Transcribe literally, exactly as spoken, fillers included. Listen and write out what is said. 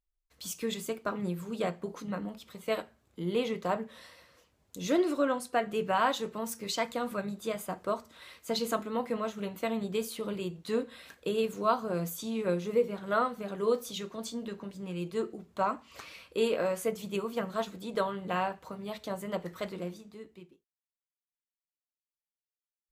puisque je sais que parmi vous, il y a beaucoup de mamans qui préfèrent les jetables. Je ne relance pas le débat, je pense que chacun voit midi à sa porte. Sachez simplement que moi je voulais me faire une idée sur les deux et voir euh, si euh, je vais vers l'un, vers l'autre, si je continue de combiner les deux ou pas. Et euh, cette vidéo viendra, je vous dis, dans la première quinzaine à peu près de la vie de bébé.